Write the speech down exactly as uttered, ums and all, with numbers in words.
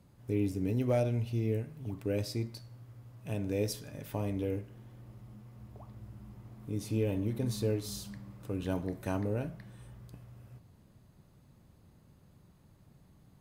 There is the menu button here, you press it and the S Finder is here, and you can search, for example, camera.